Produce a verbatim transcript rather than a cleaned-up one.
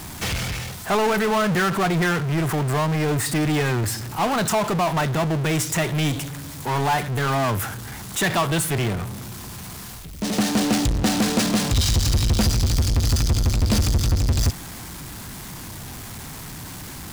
Hello everyone, Derek Roddy here at beautiful Drumeo Studios. I want to talk about my double bass technique, or lack thereof. Check out this video.